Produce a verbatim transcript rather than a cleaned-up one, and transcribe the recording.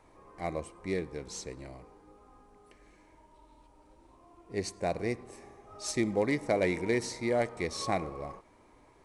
a los pies del Señor. Esta red simboliza la Iglesia que salva,